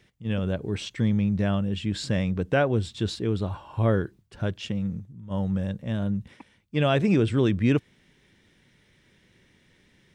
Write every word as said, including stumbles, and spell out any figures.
you know, that were streaming down as you sang. But that was just, it was a heart-touching moment. And, you know, I think it was really beautiful.